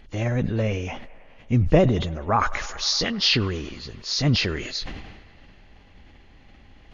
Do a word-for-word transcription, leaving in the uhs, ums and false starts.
There it lay, embedded in the rock for centuries and centuries.